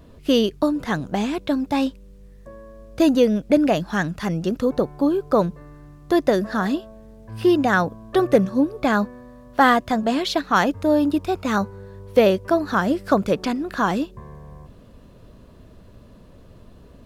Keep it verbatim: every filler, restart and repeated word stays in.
khi ôm thằng bé trong tay. Thế nhưng đến ngày hoàn thành những thủ tục cuối cùng, tôi tự hỏi khi nào, trong tình huống nào, và thằng bé sẽ hỏi tôi như thế nào về câu hỏi không thể tránh khỏi.